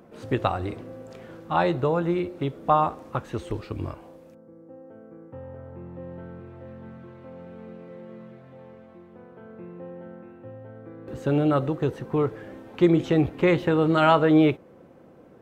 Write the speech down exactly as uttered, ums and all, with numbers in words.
Спитали, ai doli i pa aksesueshëm. Se në na duket sikur kemi qenë keq edhe në radhë një